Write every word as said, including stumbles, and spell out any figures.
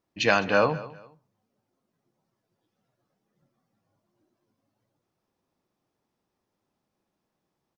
John Doe.